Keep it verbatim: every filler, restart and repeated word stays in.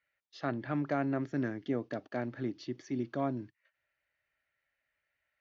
ฉันทำการนำเสนอเกี่ยวกับการผลิตชิปซิลิคอน